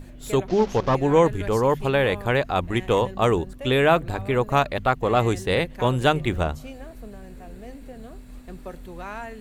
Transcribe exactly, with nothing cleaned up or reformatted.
চকুৰ পতাবোৰৰ ভিতৰৰ ফালে ৰেখাৰে আবৃত আৰু স্ক্লেৰাক ঢাকি ৰখা এটা কলা হৈছে কনজাংটিভা।